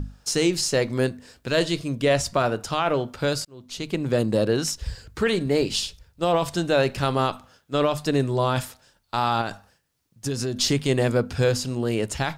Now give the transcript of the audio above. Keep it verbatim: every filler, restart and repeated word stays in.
Steve segment, but as you can guess by the title, Personal Chicken Vendettas, pretty niche. Not often do they come up. Not often in life uh, does a chicken ever personally attack